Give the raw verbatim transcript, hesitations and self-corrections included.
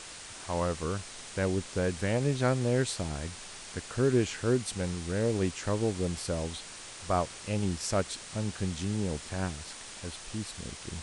However, that with the advantage on their side, the Kurdish herdsmen rarely trouble themselves about any such uncongenial task as peacemaking.